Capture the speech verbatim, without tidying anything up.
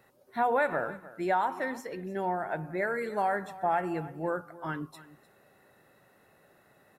However, the authors ignore a very large body of work on